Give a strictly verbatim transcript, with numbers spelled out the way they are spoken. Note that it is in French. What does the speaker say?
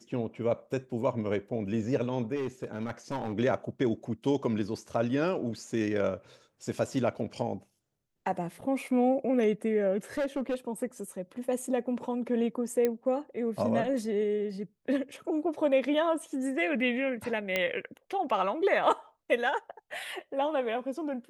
Tu vas peut-être pouvoir me répondre. Les Irlandais, c'est un accent anglais à couper au couteau comme les Australiens ou c'est euh, c'est facile à comprendre? Ah bah franchement, on a été euh, très choqués. Je pensais que ce serait plus facile à comprendre que l'écossais ou quoi. Et au Ah ouais? final, j'ai, j'ai... on ne comprenait rien à ce qu'ils disaient au début. On était là, mais euh, pourtant on parle anglais, hein. Et là, là, on avait l'impression de ne plus